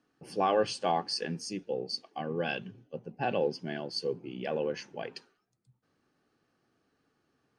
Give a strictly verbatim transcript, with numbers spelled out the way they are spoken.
The flower stalks and sepals are red, but the petals may also be yellowish white.